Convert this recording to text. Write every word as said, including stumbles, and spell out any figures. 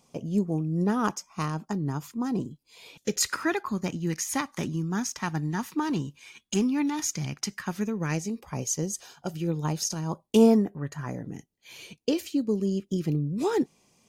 that you will not have enough money. It's critical that you accept that you must have enough money in your nest egg to cover the rising prices of your lifestyle in retirement. If you believe even one